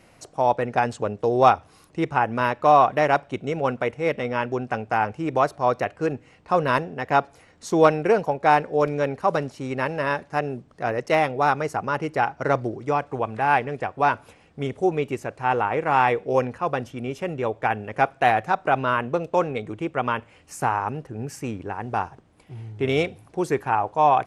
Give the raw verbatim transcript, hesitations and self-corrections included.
พอเป็นการส่วนตัวที่ผ่านมาก็ได้รับกิจนิมนต์ไปเทศในงานบุญต่างๆที่บอสพอลจัดขึ้นเท่านั้นนะครับส่วนเรื่องของการโอนเงินเข้าบัญชีนั้นนะท่านได้แจ้งว่าไม่สามารถที่จะระบุยอดรวมได้เนื่องจากว่ามีผู้มีจิตศรัทธาหลายรายโอนเข้าบัญชีนี้เช่นเดียวกันนะครับแต่ถ้าประมาณเบื้องต้นเนี่ยอยู่ที่ประมาณ สามถึงสี่ ล้านบาททีนี้ผู้สื่อข่าวก็